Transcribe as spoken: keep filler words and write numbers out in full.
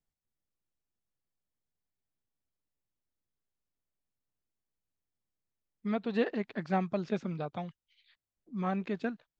मैं तुझे एक एग्जांपल से समझाता हूँ। मान के चल,